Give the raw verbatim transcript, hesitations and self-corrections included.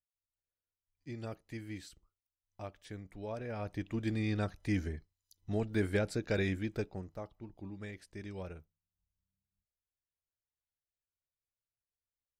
Inactivism. Accentuarea atitudinii inactive. Mod de viață care evită contactul cu lumea exterioară.